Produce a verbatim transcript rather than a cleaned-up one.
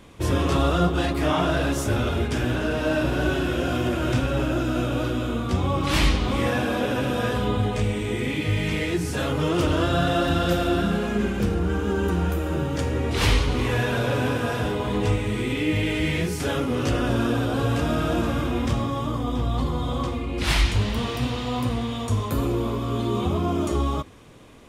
سلامك عسانا يا قلبي الزهراء يا قلبي الزهراء